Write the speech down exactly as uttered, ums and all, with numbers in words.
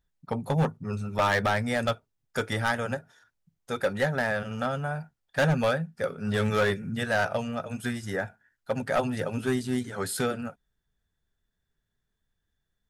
Cũng có một vài bài nghe nó cực kỳ hay luôn đấy. Tôi cảm giác là nó nó khá là mới, kiểu nhiều người như là ông ông Duy gì à, có một cái ông gì ông Duy Duy gì hồi xưa nữa.